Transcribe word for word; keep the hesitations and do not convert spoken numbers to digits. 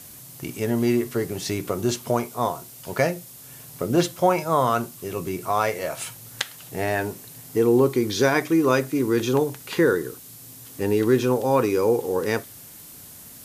the intermediate frequency from this point on, okay? From this point on, it'll be I F. And it'll look exactly like the original carrier and the original audio or amp.